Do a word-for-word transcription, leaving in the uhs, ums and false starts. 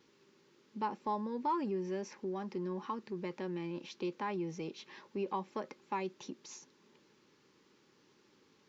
but for mobile users who want to know how to better manage data usage we offered five tips